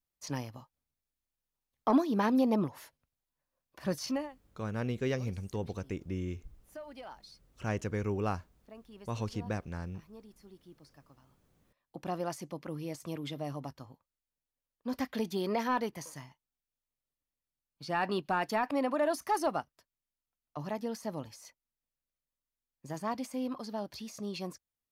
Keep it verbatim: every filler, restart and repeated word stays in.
najevo. O mojí mámě nemluv. Proč ne? ก่อนหน้านี้ก็ยังเห็นทำตัวปกติดีใครจะไปรู้ล่ะว่าเขาคิดแบบนั้น Upravila si popruhy jasně růžového batohu. No tak lidi, nehádejte se. Žádný páťák mi nebude rozkazovat. Ohradil se Volis. Za zády se jim ozval přísný ženský